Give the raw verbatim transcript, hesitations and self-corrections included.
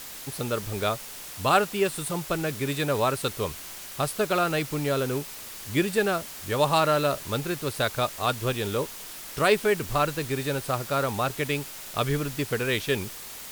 ఈ సందర్భంగా భారతీయ సుసంపన్న గిరిజన వారసత్వం, హస్తకళా నైపుణ్యాలను గిరిజన వ్యవహారాల మంత్రిత్వ శాఖ ఆధ్వర్యంలో ట్రైఫెడ్ భారత గిరిజన సహకార మార్కెటింగ్ అభివృద్ధి ఫెడరేషన్